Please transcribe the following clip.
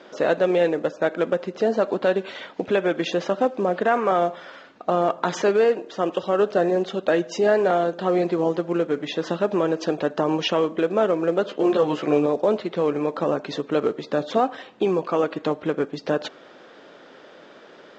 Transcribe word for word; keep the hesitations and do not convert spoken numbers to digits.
ადამიანებას ნაკლებად იციან საკუთარი უფლებების შესახებ, მაგრამ ასევე სამწუხაროდ ძალიან ცოტა იციან თავიანთი ვალდებულებების შესახებ მონაცემთა დამმუშავებლებმა, რომლებიც უნდა უზრუნველყონ თითოეული მოქალაქის უფლებების დაცვა, იმ მოქალაქეთა უფლებების დაცვა.